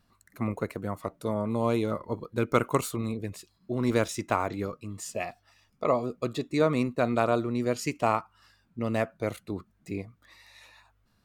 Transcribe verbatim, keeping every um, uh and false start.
comunque che abbiamo fatto noi, o del percorso univers- universitario in sé, però oggettivamente andare all'università non è per tutti.